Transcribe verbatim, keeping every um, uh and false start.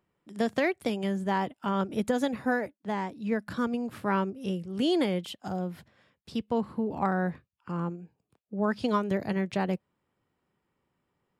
The third thing is that um, it doesn't hurt that you're coming from a lineage of people who are um, working on their energetic